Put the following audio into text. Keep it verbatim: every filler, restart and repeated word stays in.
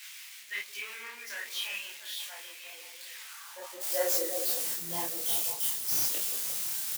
The dunes are changed by the wind, but the desert never changes.